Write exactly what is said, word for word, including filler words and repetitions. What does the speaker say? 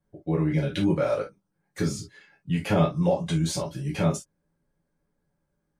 what are we going to do about it? Because you can't not do something. You can't